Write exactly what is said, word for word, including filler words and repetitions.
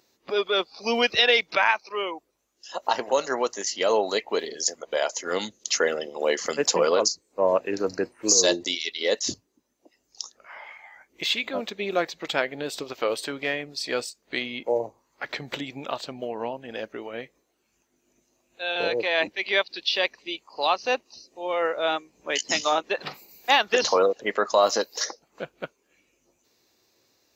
b b fluid in a bathroom. I wonder what this yellow liquid is in the bathroom, trailing away from I the toilet. Is a bit blue. Said the idiot. Is she going to be like the protagonist of the first two games? Just be oh. a complete and utter moron in every way? Uh, okay, I think you have to check the closet, or, um, wait, hang on. Th Man, this... The toilet paper closet.